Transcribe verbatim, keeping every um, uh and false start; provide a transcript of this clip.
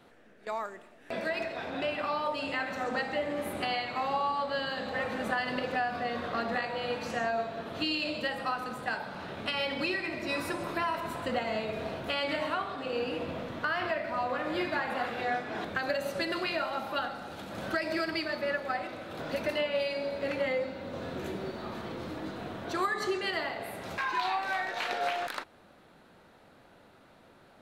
Yard. Greg made all the Avatar weapons and all the production design and makeup and on Dragon Age, so he does awesome stuff. And we are going to do some crafts today. And to help me, I'm going to call one of you guys out here. I'm going to spin the wheel of fun. Greg, do you want to be my Vanna White? Pick a name, any name. George Jimenez. George!